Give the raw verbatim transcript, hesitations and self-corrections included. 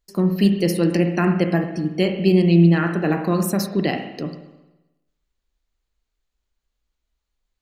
Sconfitte su altrettante partite, viene eliminata dalla corsa a scudetto.